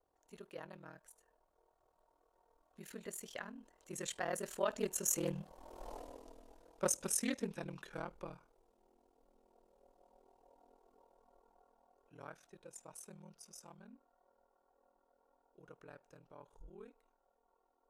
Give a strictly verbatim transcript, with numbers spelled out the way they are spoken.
die du gerne magst. Wie fühlt es sich an, diese Speise vor dir zu sehen? Was passiert in deinem Körper? Läuft dir das Wasser im Mund zusammen? Oder bleibt dein Bauch ruhig